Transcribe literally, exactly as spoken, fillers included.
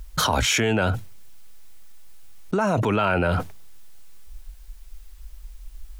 好吃呢？辣不辣呢？